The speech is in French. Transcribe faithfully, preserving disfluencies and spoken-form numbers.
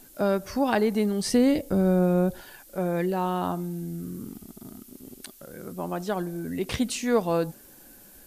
euh, pour aller dénoncer euh, euh, la, euh, on va dire l'écriture